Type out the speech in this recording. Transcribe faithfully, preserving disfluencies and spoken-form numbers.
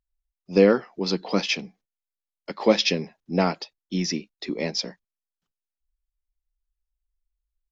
There was a question, a question not easy to answer.